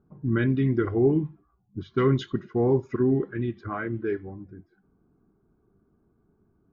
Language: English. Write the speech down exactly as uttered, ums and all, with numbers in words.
Mending the hole, the stones could fall through any time they wanted.